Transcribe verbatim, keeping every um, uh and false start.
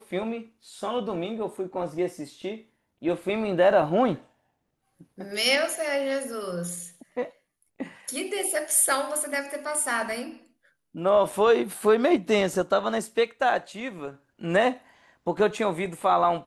filme, só no domingo eu fui conseguir assistir, e o filme ainda era ruim. Meu Senhor Jesus. Que decepção você deve ter passado, hein? Não, foi, foi meio tenso. Eu tava na expectativa, né? Porque eu tinha ouvido falar um